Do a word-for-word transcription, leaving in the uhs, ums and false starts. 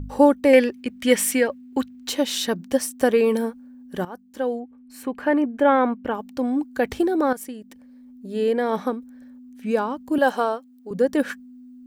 Hotel इत्यस्य उच्चशब्दस्तरेण रात्रौ सुखनिद्रां प्राप्तुं कठिनम् आसीत्, येन अहं व्याकुलः उदतिष्ठम्।